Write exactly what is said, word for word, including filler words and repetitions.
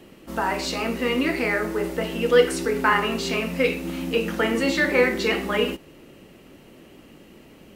By shampooing your hair with the Helix Refining Shampoo. It cleanses your hair gently.